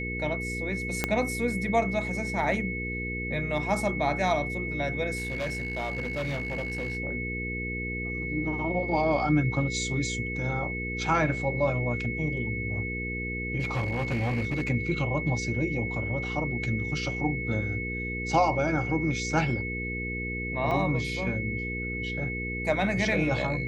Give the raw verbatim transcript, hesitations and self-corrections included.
قناة السويس، بس قناة السويس دي برضه حاسسها عيب، لأنه حصل بعدها على طول العدوان الثلاثي بتاع بريطانيا وفرنسا وإسرائيل. ما هو اه امن قناه السويس وبتاع، مش عارف والله هو كان ايه ال- ايه القرارات اللي هو بياخدها. كان في قرارات مصيريه وقرارات حرب، وكان بيخش حروب آه، صعبه، يعني حروب مش سهله. ما حروب اه مش بالظبط. مش مش, كمان مش غير اي ال... حاجه.